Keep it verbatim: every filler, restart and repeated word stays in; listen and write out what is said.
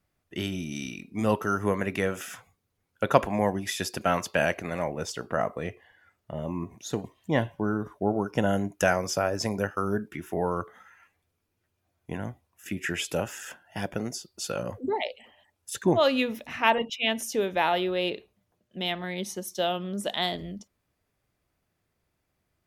the milker, who I'm going to give a couple more weeks just to bounce back, and then I'll list her probably. Um, so yeah, we're we're working on downsizing the herd before, you know, future stuff happens. So right, it's cool. Well, you've had a chance to evaluate mammary systems and